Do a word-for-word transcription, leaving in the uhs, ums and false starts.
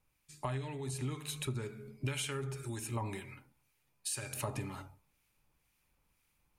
"I always looked to the desert with longing," said Fatima.